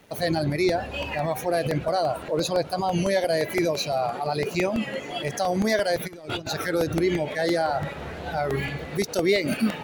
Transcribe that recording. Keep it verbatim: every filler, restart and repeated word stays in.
En Almería, que además fuera de temporada. Por eso le estamos muy agradecidos a, a la Legión, estamos muy agradecidos al consejero de Turismo que haya visto bien